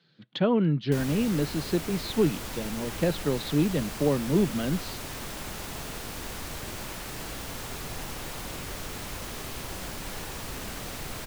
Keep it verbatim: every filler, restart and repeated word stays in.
Tone Journey, Mississippi Suite, an orchestral suite in four movements.